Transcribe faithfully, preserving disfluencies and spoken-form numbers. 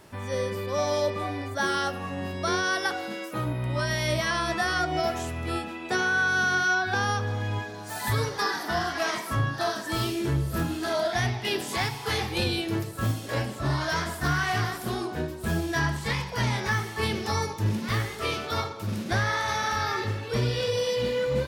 Ze sobą zawala Sumpueja do szpitala. Sum to droga, sum to zim, sum no lepiej wszekłe wim. Jak zula staja sum, sum na wszekłe nam pimum, nam pimum, nam pim.